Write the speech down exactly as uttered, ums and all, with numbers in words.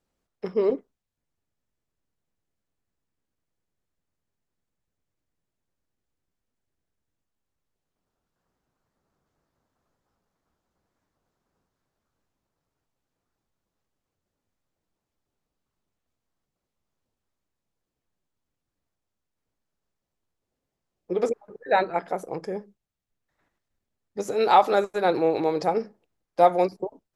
Mhm. Und du bist in Neuseeland. Ach krass, okay. Du bist in, auf Neuseeland mo momentan. Da wohnst du.